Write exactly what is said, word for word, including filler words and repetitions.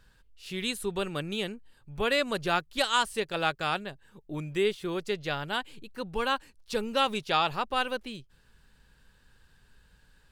श्री सुब्रमण्यन बड़े मजाकिया हास्य कलाकार न। उं'दे शो च जाना इक बड़ा चंगा बिचार हा, पार्वती।